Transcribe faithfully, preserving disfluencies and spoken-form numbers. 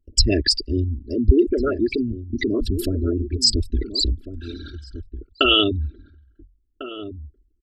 text, and, and believe it or not, you can you can often find a lot of good stuff there. So, um, um,